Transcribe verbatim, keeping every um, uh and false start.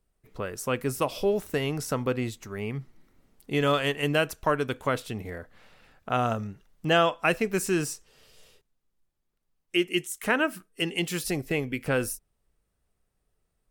place? Like, is the whole thing somebody's dream? You know, and, and that's part of the question here. Um, now, I think this is, it, it's kind of an interesting thing because